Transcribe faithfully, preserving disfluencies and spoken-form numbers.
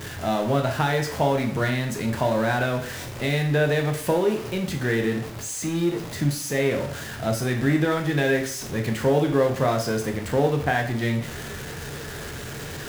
uh, one of the highest quality brands in Colorado, and uh, they have a fully integrated seed to sale. Uh, so they breed their own genetics, they control the grow process, they control the packaging.